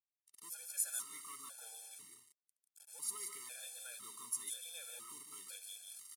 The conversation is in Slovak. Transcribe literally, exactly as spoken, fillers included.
Pozrite sa napríklad na Bolíviu. Vo svojej krajine majú dokonca jediné vrchol pre deti.